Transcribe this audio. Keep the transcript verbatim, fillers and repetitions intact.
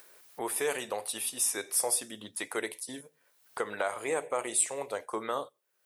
Ofer identifie cette sensibilité collective comme la réapparition d'un commun